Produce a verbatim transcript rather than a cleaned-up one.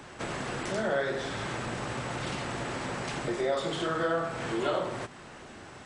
All right. Anything else, Mister Rivera? No.